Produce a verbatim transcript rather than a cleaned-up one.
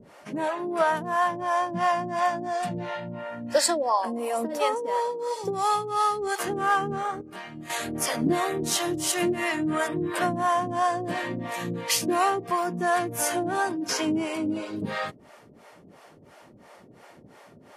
这是我四年前才能失去温暖，舍不得曾经。